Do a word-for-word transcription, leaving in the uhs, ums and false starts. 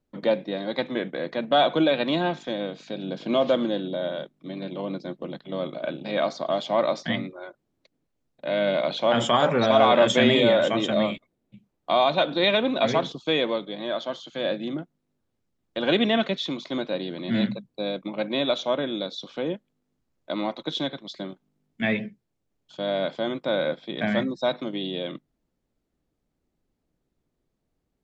بجد يعني كانت كانت بقى كل اغانيها في في ال- في النوع ده من ال من الغنى، زي ما بقول لك، اللي هو اللي هي أص- اشعار اصلا، أي. آه، اشعار أشعار اشعار آه، شامية، عربيه أشعار دي، اه. شامية. اه اشعار هي غالبا اشعار أيوه. صوفيه برضه، يعني هي اشعار صوفيه قديمه. الغريب ان هي ما كانتش مسلمه تقريبا، يعني هي كانت أمم. آه، مغنيه الاشعار الصوفيه. آه، ما اعتقدش ان هي كانت مسلمه. أيوه. ف- فاهم انت، في الفن تمام. ساعات ما بي